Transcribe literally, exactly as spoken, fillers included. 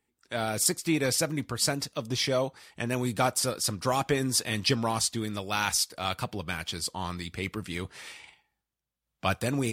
uh, sixty to seventy percent of the show. And then we got so, some drop-ins and Jim Ross doing the last uh, couple of matches on the pay-per-view. But then we